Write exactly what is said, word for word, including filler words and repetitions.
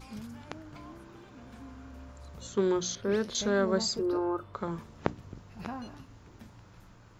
Сумасшедшая восьмерка.